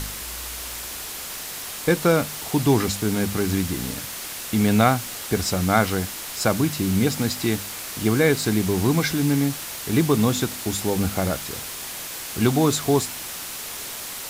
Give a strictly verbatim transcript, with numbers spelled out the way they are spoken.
Это художественное произведение. Имена, персонажи, события и местности являются либо вымышленными, либо носят условный характер. Любое сходство